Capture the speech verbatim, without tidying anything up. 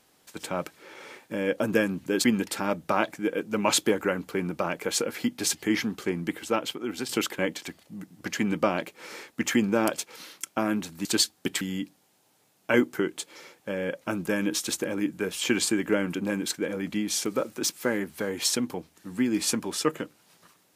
the tab. Uh, and then between the tab back, the, there must be a ground plane in the back, a sort of heat dissipation plane, because that's what the resistor is connected to between the back. Between that and the just between output, uh, and then it's just the L E D, the should I say the ground, and then it's the L E Ds. So that that's very very simple, really simple circuit.